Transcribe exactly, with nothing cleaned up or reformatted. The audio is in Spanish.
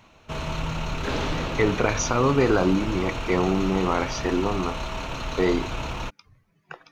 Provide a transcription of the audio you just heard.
El trazado de la línea que une Barcelona, Bell.